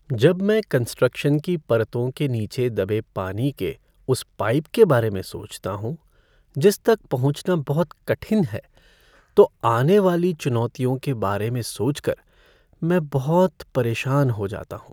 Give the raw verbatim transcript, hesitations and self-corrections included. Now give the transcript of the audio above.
जब मैं कंस्ट्रक्शन की परतों के नीचे दबे पानी के उस पाइप के बारे में सोचता हूँ जिस तक पहुँचना बहुत कठिन है, तो आने वाली चुनौतियों के बारे में सोच कर मैं बहुत परेशान हो जाता हूँ।